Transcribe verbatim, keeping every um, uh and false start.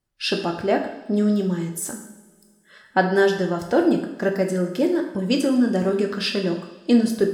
Шапокляк не унимается. Однажды во вторник крокодил Гена увидел на дороге кошелек и наступил